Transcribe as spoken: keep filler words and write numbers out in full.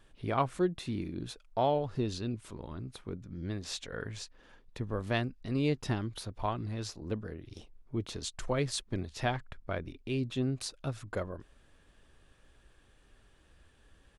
He offered to use all his influence with the ministers to prevent any attempts upon his liberty, which has twice been attacked by the agents of government.